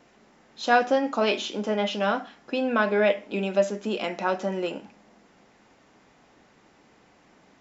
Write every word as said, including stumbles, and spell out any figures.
Shelton College International Queen Margaret University and Pelton Link